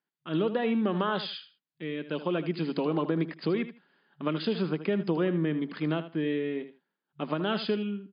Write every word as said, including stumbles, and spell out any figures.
אני לא יודע אם ממש, אתה יכול להגיד שזה תורם הרבה מקצועית, אבל אני חושב שזה כן תורם מבחינת הבנה של